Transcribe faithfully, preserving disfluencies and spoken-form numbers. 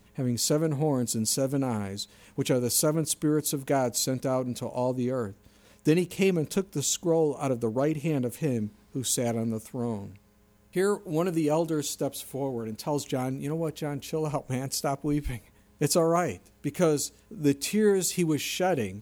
having seven horns and seven eyes, which are the seven spirits of God sent out into all the earth. Then he came and took the scroll out of the right hand of him who sat on the throne. Here, one of the elders steps forward and tells John, you know what, John, chill out, man, stop weeping. It's all right, because the tears he was shedding